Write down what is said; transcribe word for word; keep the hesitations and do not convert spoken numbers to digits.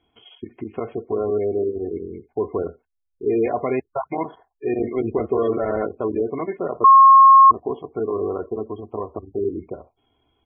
sí, quizás se pueda ver eh, por fuera. Eh, aparentamos, eh, en cuanto a la estabilidad económica, aparentamos una cosa, pero de verdad que la cosa está bastante delicada.